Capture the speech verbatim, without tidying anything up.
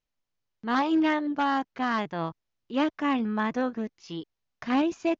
マイナンバーカード、夜間窓口、開設